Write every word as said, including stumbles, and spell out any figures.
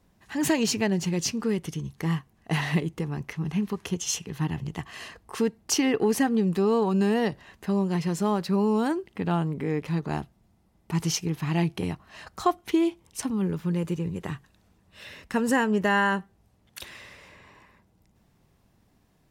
항상 이 시간은 제가 친구해드리니까 이때만큼은 행복해지시길 바랍니다. 구칠오삼 님도 오늘 병원 가셔서 좋은 그런 그 결과 받으시길 바랄게요. 커피 선물로 보내드립니다. 감사합니다.